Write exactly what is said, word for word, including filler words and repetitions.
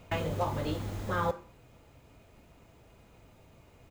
ไหนบอกมาดิเมา